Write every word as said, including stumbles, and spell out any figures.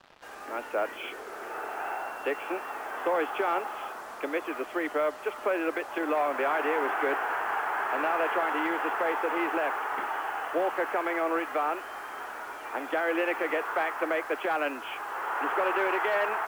Nice touch. Dixon saw his chance, committed the sweeper, just played it a bit too long. The idea was good. And now they're trying to use the space that he's left. Walker coming on Ridvan. And Gary Lineker gets back to make the challenge. He's got to do it again.